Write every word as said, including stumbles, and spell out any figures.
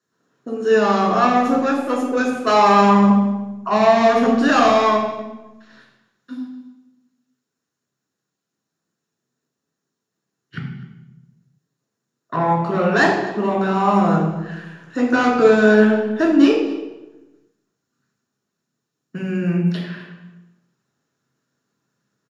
현주야, 아, 수고했어, 수고했어. 아, 현주야. 어, 그럴래? 그러면 생각을 했니? 음,